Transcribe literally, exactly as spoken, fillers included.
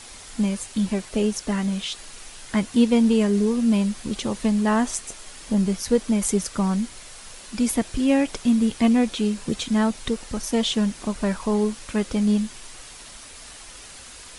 in her face vanished, and even the allurement which often lasts when the sweetness is gone, disappeared in the energy which now took possession of her whole threatening.